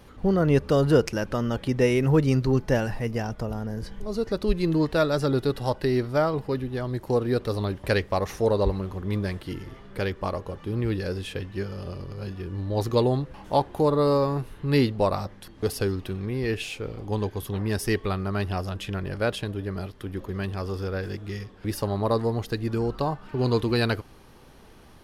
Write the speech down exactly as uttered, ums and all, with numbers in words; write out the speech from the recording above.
Honnan jött az ötlet annak idején? Hogy indult el egyáltalán ez? Az ötlet úgy indult el ezelőtt öt-hat évvel, hogy ugye amikor jött ez a nagy kerékpáros forradalom, amikor mindenki kerékpárra akart ülni, ugye ez is egy, egy mozgalom, akkor négy barát összeültünk mi, és gondolkoztunk, hogy milyen szép lenne Mennyházán csinálni a versenyt, ugye, mert tudjuk, hogy Mennyház azért eléggé vissza van maradva most egy idő óta. Gondoltuk, hogy ennek